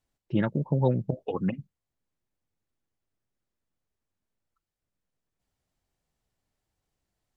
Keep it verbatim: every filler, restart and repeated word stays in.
thì nó cũng không không không ổn đấy.